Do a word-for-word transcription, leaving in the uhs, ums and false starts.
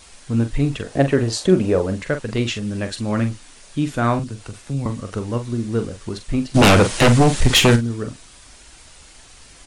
When the painter entered his studio in trepidation the next morning, he found that the form of the lovely Lilith was painted out of every picture in the room.